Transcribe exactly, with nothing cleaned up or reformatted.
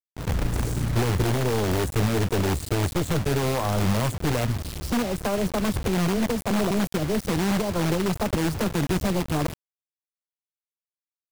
Lo primero es tener sexo, pero además Pilar. Sí, a esta hora estamos pendientes, estamos en la ciudad de Sevilla, donde hoy está previsto que empiece a declarar